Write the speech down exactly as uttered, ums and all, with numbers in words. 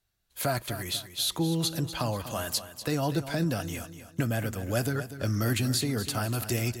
Factories, schools, and power plants, they all depend on you. No matter the weather, emergency, or time of day,